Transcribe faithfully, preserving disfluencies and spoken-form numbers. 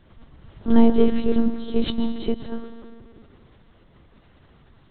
найди фильм хищные птицы.